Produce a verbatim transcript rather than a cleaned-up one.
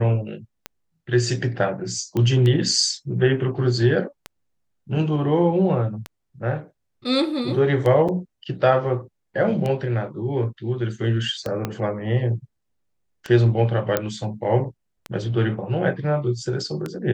Foram precipitadas. O Diniz veio para o Cruzeiro, não durou um ano, né? O Uhum. Dorival, que tava, é um bom treinador, tudo, ele foi injustiçado no Flamengo, fez um bom trabalho no São Paulo, mas o Dorival não é treinador de seleção brasileira.